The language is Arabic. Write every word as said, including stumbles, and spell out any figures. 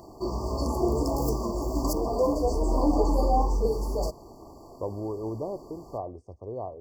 طب وده تنفع لسفرية